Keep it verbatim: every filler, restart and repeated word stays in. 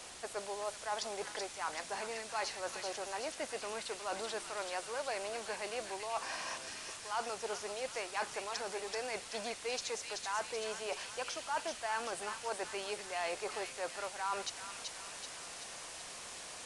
Це було справжнім відкриттям. Я взагалі не бачила себе в журналістиці, тому що була дуже сором'язлива, і мені взагалі було складно зрозуміти, як це можна до людини підійти, щось питати її, як шукати теми, знаходити їх для якихось програм.